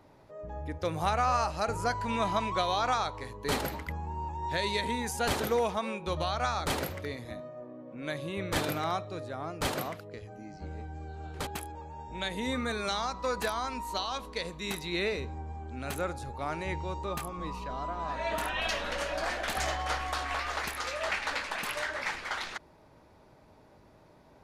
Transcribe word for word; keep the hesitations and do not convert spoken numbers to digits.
कि तुम्हारा हर जख्म हम गवारा कहते हैं, है यही सच लो हम दोबारा कहते हैं। नहीं मिलना तो जान साफ कह दीजिए, नहीं मिलना तो जान साफ कह दीजिए, नजर झुकाने को तो हम इशारा कहते हैं।